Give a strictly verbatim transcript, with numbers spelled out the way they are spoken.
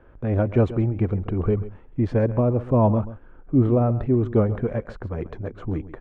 They had just been given to him, he said, by the farmer whose land he was going to excavate next week.